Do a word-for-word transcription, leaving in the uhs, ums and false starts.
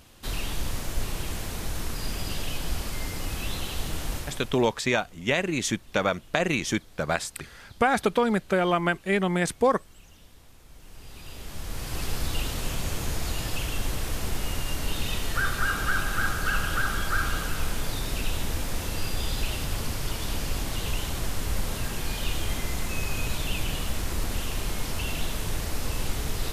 Päästötuloksia järisyttävän pärisyttävästi. Päästötoimittajallamme Einomies Pork.